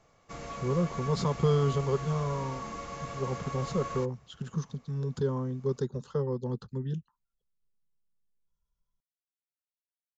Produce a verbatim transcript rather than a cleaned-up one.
Puis voilà, quoi. Moi, c'est un peu. J'aimerais bien vivre un peu dans ça, tu vois. Parce que du coup, je compte monter un- une boîte avec mon frère euh, dans l'automobile.